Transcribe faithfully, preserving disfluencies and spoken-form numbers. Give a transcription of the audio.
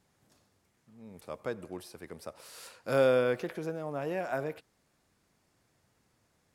Hmm, ça va pas être drôle si ça fait comme ça. Euh, quelques années en arrière, avec